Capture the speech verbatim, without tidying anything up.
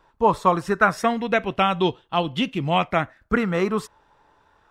por solicitação do deputado Aldique Mota, primeiros